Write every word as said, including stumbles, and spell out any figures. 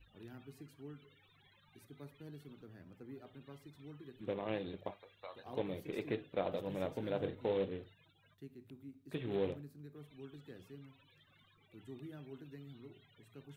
और यहाँ पे सिक्स वोल्ट इसके पास पहले से मतलब है, मतलब ये अपने पास सिक्स वोल्ट ही रखी है। ठीक है, क्योंकि इस कॉम्बिनेशन के क्रॉस वोल्टेज क्या है सेम है, तो जो भी यहाँ वोल्टेज देंगे हम लोग उसका कुछ